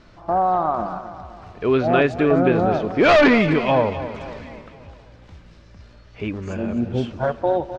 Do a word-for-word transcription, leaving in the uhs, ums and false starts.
Ah. It was nice doing business with you. Oh. Hate when that happens. Purple?